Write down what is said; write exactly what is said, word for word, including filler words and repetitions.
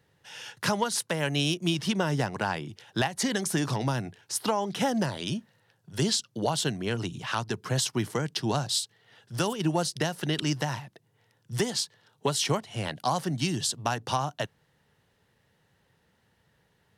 คำว่า spare นี้มีที่มาอย่างไรและชื่อหนังสือของมัน strong แค่ไหน This wasn't merely how the press referred to us, though it was definitely that. This was shorthand often used by Paul at